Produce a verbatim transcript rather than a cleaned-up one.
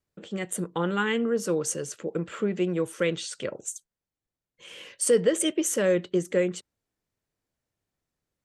looking at some online resources for improving your French skills. So this episode is going to